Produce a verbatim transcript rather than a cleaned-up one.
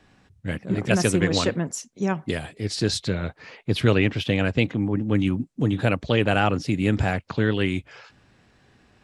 Right. I think that's the other big one. Shipments. Yeah. Yeah. It's just, uh, it's really interesting. And I think when, when you, when you kind of play that out and see the impact, clearly